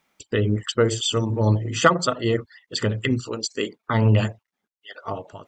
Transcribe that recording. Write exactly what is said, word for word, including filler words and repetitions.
being exposed to someone who shouts at you is going to influence the anger in our pod.